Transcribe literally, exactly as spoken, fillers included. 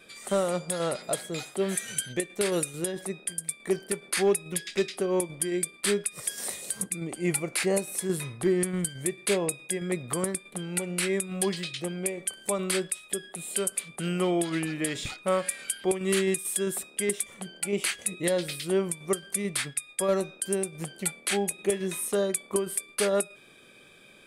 Assassin, beto, zeste que te pode, beto, big, e vertesses bem, beto, te me aguento, mani, muji, da me, fanda, tudo no lixo, põe esses queixos, queixos, e as vertido, para te, de tipo, que já sai, costado.